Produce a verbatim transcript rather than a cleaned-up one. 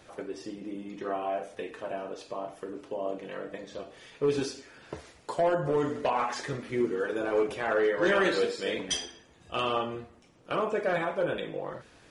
for the C D drive. They cut out a spot for the plug and everything. So it was this cardboard box computer that I would carry around with me. Um, I don't think I have it anymore.